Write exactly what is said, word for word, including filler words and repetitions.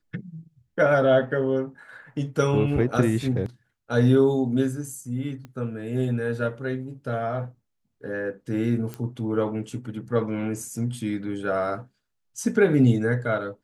Caraca, mano. Pô, Então, foi triste, assim, cara. aí eu me exercito também, né, já para evitar é, ter no futuro algum tipo de problema nesse sentido, já se prevenir, né, cara?